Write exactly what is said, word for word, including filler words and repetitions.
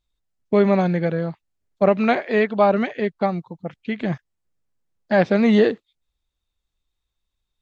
कोई मना नहीं करेगा। और अपने एक बार में एक काम को कर, ठीक है? ऐसा नहीं ये।